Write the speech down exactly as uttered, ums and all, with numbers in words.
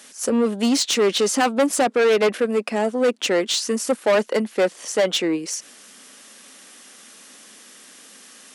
Some of these churches have been separated from the Catholic Church since the fourth and fifth centuries.